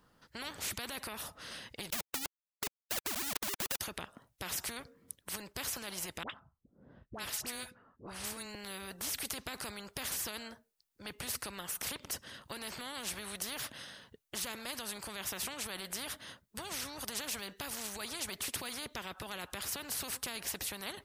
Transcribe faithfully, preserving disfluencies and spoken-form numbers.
Non, je suis pas d'accord. Et du coup, pas. Parce que vous ne personnalisez pas, parce que vous ne discutez pas comme une personne, mais plus comme un script. Honnêtement, je vais vous dire, jamais dans une conversation, je vais aller dire « Bonjour », déjà je vais pas vous voyez, je vais tutoyer par rapport à la personne, sauf cas exceptionnel.